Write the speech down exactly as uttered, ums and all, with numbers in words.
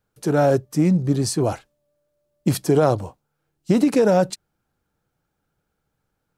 iftira ettiğin birisi var. İftira bu. Yedi kere hac